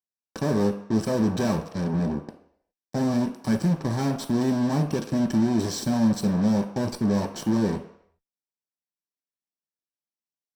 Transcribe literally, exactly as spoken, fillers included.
clever, without a doubt, I admitted. Only, I think perhaps we might get him to use his talents in a more orthodox way.